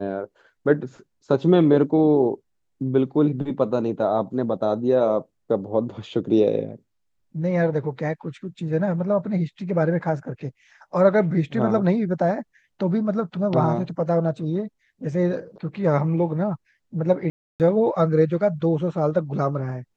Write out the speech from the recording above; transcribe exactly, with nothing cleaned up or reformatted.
यार। बट सच में मेरे को बिल्कुल भी पता नहीं था, आपने बता दिया, आपका बहुत बहुत शुक्रिया यार। नहीं यार देखो क्या है, कुछ कुछ चीजें ना मतलब अपने हिस्ट्री के बारे में खास करके, और अगर हिस्ट्री मतलब हाँ नहीं भी पता है तो भी मतलब तुम्हें वहां से हाँ तो पता होना चाहिए। जैसे क्योंकि हम लोग ना मतलब जो वो अंग्रेजों का दो सौ साल तक गुलाम रहा है,